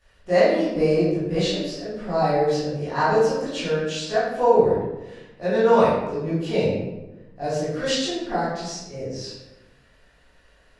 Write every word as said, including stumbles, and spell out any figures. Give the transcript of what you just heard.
Then he bade the bishops and priors and the abbots of the church step forward and anoint the new king, as the Christian practice is.